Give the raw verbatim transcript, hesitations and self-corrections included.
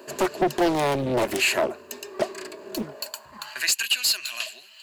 tak úplně nevyšel. Vystrčil jsem hlavu